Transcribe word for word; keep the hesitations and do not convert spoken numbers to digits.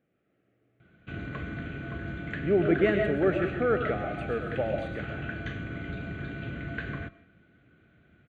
You will begin to worship her gods, her false gods.